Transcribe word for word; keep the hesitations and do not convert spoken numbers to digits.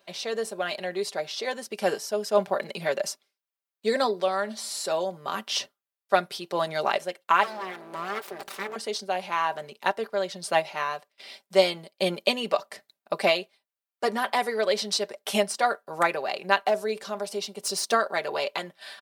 I share this when I introduced her. I share this because it's so, so important that you hear this. You're going to learn so much from people in your lives. Like, I learn more from the conversations I have and the epic relationships I have than in any book, okay? But not every relationship can start right away. Not every conversation gets to start right away. And